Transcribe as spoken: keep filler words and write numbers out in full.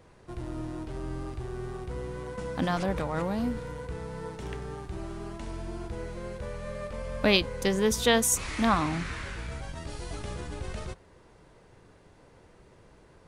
Another doorway? Wait, does this just... No.